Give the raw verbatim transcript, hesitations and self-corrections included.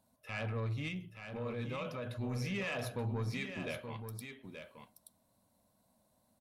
طراحی، واردات و توزیع اسباب‌بازی کودکان